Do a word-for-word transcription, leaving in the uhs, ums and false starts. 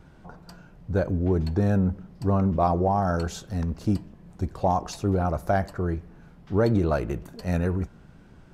that would then run by wires and keep the clocks throughout a factory regulated and everything.